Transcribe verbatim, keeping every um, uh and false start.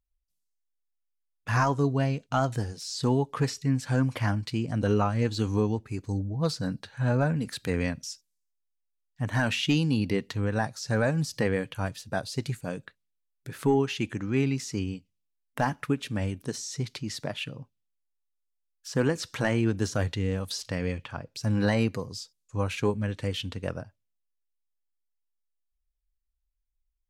How the way others saw Kristin's home county and the lives of rural people wasn't her own experience, and how she needed to relax her own stereotypes about city folk before she could really see that which made the city special. So let's play with this idea of stereotypes and labels for our short meditation together.